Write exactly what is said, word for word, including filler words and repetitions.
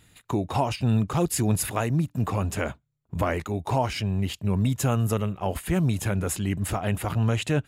GoCaution kautionsfrei mieten konnte. Weil GoCaution nicht nur Mietern, sondern auch Vermietern das Leben vereinfachen möchte,